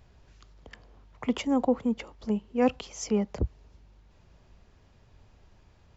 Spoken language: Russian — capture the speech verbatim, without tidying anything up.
включи на кухне теплый яркий свет